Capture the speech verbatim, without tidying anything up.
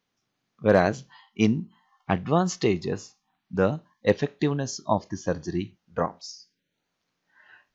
Whereas in advanced stages, the effectiveness of the surgery drops.